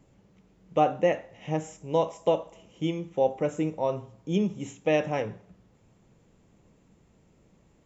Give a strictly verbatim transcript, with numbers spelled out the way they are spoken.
but that has not stopped him for pressing on in his spare time